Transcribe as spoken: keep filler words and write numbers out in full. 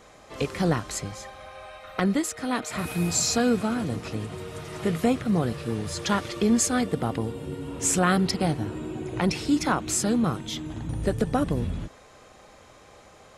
it collapses. And this collapse happens so violently that vapor molecules trapped inside the bubble slam together and heat up so much that the bubble